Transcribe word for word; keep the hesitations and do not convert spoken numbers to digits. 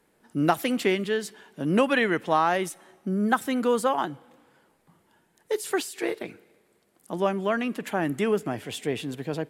Nothing changes, nobody replies, nothing goes on. It's frustrating. Although I'm learning to try and deal with my frustrations because I